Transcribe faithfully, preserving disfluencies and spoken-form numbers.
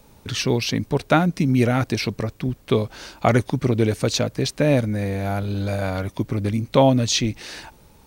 Risorse importanti, mirate soprattutto al recupero delle facciate esterne, al recupero degli intonaci,